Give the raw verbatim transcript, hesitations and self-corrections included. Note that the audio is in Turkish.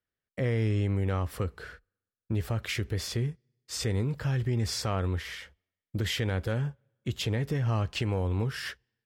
Ey münafık! Nifak şüphesi senin kalbini sarmış. Dışına da içine de hakim olmuş,